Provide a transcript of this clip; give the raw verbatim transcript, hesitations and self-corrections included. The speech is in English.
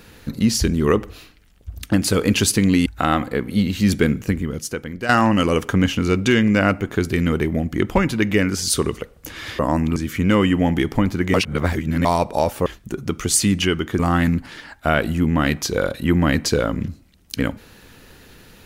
in Eastern Europe. And so interestingly, um, he's been thinking about stepping down. A lot of commissioners are doing that because they know they won't be appointed again. This is sort of like, on if you know you won't be appointed again, having an job offer, the, the procedure, because line uh, you might, uh, you might, um, you know,